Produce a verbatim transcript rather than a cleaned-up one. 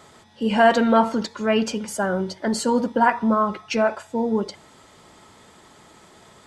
He heard a muffled grating sound and saw the black mark jerk forward.